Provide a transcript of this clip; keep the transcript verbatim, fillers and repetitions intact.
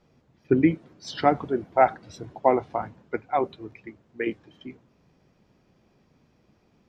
Philippe struggled in practice and qualifying but ultimately made the field.